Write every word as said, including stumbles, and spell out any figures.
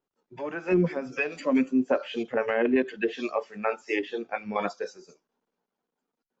Buddhism has been from its inception primarily a tradition of renunciation and monasticism.